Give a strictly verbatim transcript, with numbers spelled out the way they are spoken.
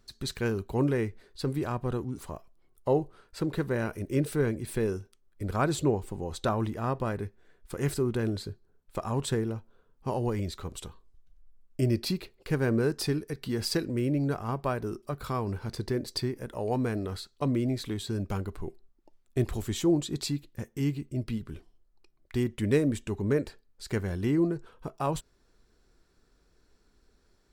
beskrevet grundlag, som vi arbejder ud fra, og som kan være en indføring i faget, en rettesnor for vores daglige arbejde, for efteruddannelse, for aftaler og overenskomster. En etik kan være med til at give os selv mening, når arbejdet og kravene har tendens til at overmande os, og meningsløsheden banker på. En professionsetik er ikke en bibel. Det er et dynamisk dokument, skal være levende og afspejle